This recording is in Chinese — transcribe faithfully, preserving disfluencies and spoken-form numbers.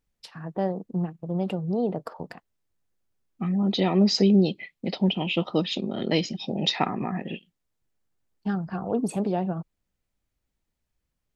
茶的奶的那种腻的口感。啊，这样，那所以你你通常是喝什么类型红茶吗？还是想想看，我以前比较喜欢